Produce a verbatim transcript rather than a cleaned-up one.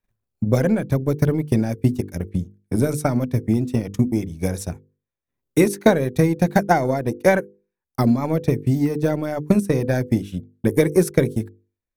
Bari na tabbatar miki na fi ki ƙarfi, zan sa matafiyin can ya tuɓe rigarsa. Iskar ta yi ta kaɗawa da ƙyar, amma matafiyi ya ja mayafinsa ya dafe shi, da ƙyar iskar ke